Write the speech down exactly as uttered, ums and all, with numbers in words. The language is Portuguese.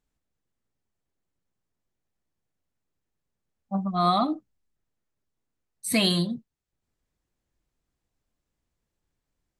Aham. Sim.